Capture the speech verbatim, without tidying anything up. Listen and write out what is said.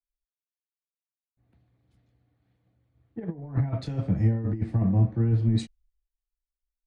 You ever wonder how tough an A R B front bumper is when you